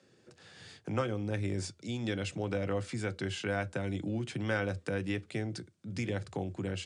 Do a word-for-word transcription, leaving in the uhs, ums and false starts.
Nagyon nehéz ingyenes modellről fizetősre átállni úgy, hogy mellette egyébként direkt konkurens